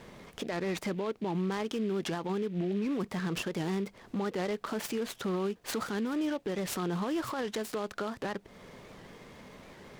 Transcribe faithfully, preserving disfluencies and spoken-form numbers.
که در ارتباط با مرگ نوجوان بومی متهم شده‌اند، مادر کاسیوس تروی سخنانی را به رسانه‌های خارج از دادگاه در